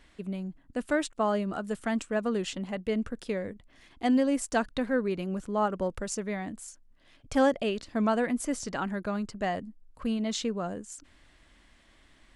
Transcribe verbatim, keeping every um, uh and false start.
evening, the first volume of the French Revolution had been procured, and Lily stuck to her reading with laudable perseverance, till at eight her mother insisted on her going to bed, queen as she was.